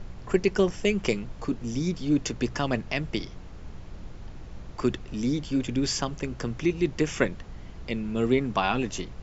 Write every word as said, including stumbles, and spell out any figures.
Critical thinking could lead you to become an M P, could lead you to do something completely different in marine biology.